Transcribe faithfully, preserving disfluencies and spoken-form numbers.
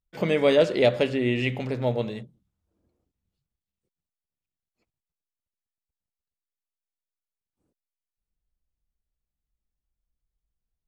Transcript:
Premier voyage et après j'ai j'ai complètement abandonné.